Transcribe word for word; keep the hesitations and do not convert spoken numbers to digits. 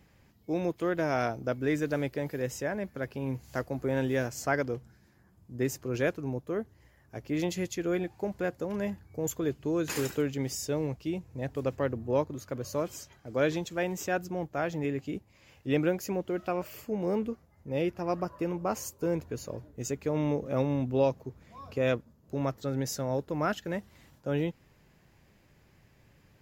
O motor da, da Blazer da Mecânica D S A, né, para quem está acompanhando ali a saga do, desse projeto do motor, aqui a gente retirou ele completão, né, com os coletores, coletor de emissão aqui, né, toda a parte do bloco, dos cabeçotes. Agora a gente vai iniciar a desmontagem dele aqui. E lembrando que esse motor estava fumando, né, e estava batendo bastante, pessoal. Esse aqui é um, é um bloco que é uma transmissão automática, né, então a gente